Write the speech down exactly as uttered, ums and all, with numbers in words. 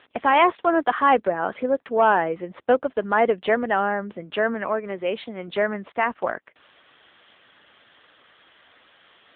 If I asked one of the highbrows, he looked wise and spoke of the might of German arms and German organization and German staff work.